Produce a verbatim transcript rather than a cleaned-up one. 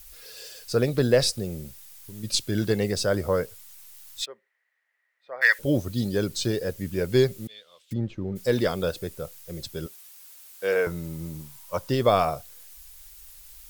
Så længe belastningen på mit spil, den ikke er særlig høj, så, så har jeg brug for din hjælp til, at vi bliver ved med at fintune alle de andre aspekter af mit spil. Øhm, og det var